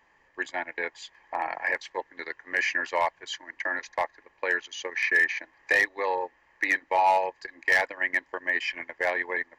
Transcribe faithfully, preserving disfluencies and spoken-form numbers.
representatives. Uh, I have spoken to the Commissioner's office, who in turn has talked to the Players Association. They will be involved in gathering information and evaluating the